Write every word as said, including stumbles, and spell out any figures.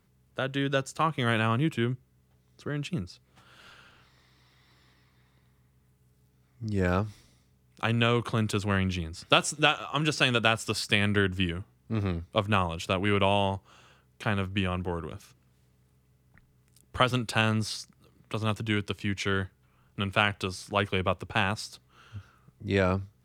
that dude that's talking right now on YouTube is wearing jeans. Yeah. I know Clint is wearing jeans. That's that. I'm just saying that that's the standard view mm-hmm. of knowledge that we would all kind of be on board with. Present tense doesn't have to do with the future, and in fact is likely about the past. Yeah.